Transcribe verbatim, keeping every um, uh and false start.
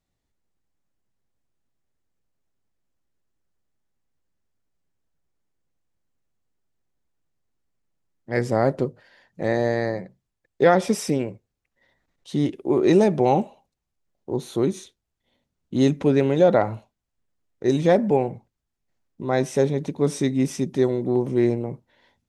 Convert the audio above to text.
Exato. É, eu acho assim que o- ele é bom, o SUS, e ele poderia melhorar. Ele já é bom, mas se a gente conseguisse ter um governo